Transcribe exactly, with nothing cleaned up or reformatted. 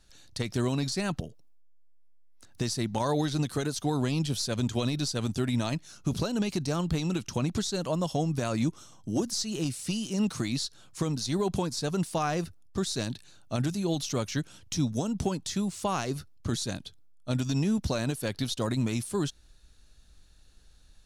take their own example. They say borrowers in the credit score range of seven twenty to seven thirty-nine who plan to make a down payment of twenty percent on the home value would see a fee increase from zero point seven five percent under the old structure to one point two five percent under the new plan effective starting May first.